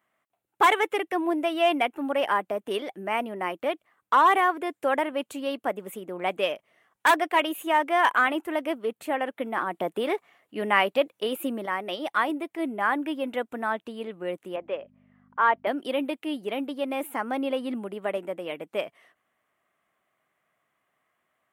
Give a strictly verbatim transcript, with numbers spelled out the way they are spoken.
பருவத்திற்கு முந்தைய நட்பு முறை ஆட்டத்தில் மேன் யுனைடெட் ஆறாவது தொடர் வெற்றியை பதிவு செய்துள்ளது. ஆக கடைசியாக அனைத்துலக வெற்றியாளர் கிண்ண ஆட்டத்தில் யுனைடெட் ஏசி மிலானை ஐந்துக்கு நான்கு என்ற பெனால்டியில் வீழ்த்தியது. ஆட்டம் இரண்டுக்கு இரண்டு என சமநிலையில் முடிவடைந்ததை அடுத்து